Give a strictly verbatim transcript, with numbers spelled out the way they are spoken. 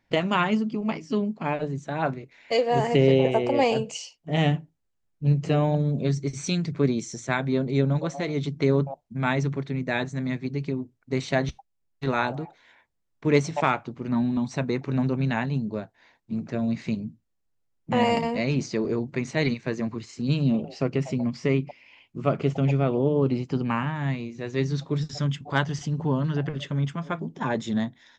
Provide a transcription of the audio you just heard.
até mais do que um mais um, quase, sabe? Exa- Você. Exatamente. É. Então, eu, eu sinto por isso, sabe? Eu, eu não gostaria de ter o- mais oportunidades na minha vida que eu deixar de lado por esse fato, por não, não saber, por não dominar a língua. Então, enfim. É, É, é isso, eu, eu pensaria em fazer um cursinho, só que assim, não sei, va- questão de valores e tudo mais. Às vezes os cursos são tipo quatro, cinco anos, é praticamente uma faculdade, né?